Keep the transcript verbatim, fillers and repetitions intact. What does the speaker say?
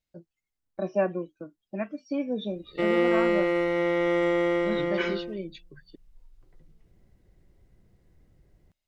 pra ser adulto. Não é possível, gente. Eu não Infelizmente, porque